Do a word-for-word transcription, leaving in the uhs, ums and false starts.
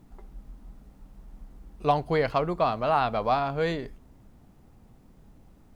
ลองคุยกับเขาดูก่อนเวลาแบบว่าเฮ้ย